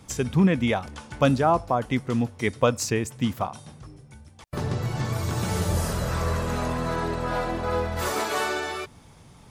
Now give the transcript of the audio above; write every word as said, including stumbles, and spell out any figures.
सिद्धू ने दिया पंजाब पार्टी प्रमुख के पद से इस्तीफा।